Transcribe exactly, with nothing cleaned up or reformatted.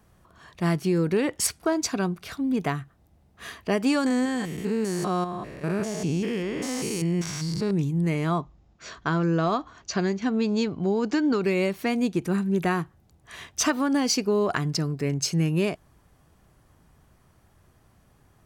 라디오를 습관처럼 켭니다. 라디오는 어, 좀 있네요. 아울러 저는 현미님 모든 노래의 팬이기도 합니다. 차분하시고 안정된 진행에